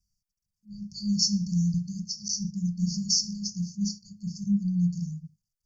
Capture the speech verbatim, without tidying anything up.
La creació de l'habitatge suporta fàcils de fusta que formen una creu.